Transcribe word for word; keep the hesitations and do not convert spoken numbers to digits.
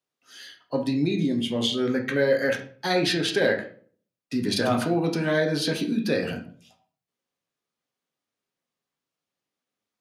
Op die mediums was Leclerc echt ijzersterk. Die wist echt ja. naar voren te rijden, zeg je u tegen.